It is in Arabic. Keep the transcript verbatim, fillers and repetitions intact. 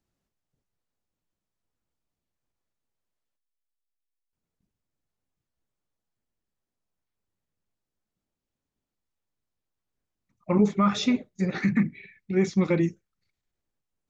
خروف محشي ده اسم غريب.